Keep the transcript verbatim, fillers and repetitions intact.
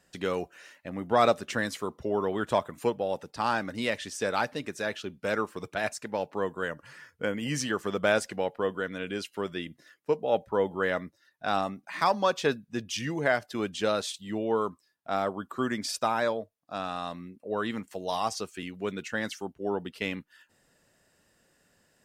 ago, and we brought up the transfer portal. We were talking football at the time, and he actually said, I think it's actually better for the basketball program and easier for the basketball program than it is for the football program. Um, how much did you have to adjust your uh, recruiting style um, or even philosophy when the transfer portal became